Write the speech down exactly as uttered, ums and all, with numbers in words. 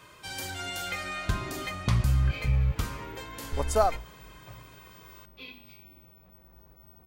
What's up?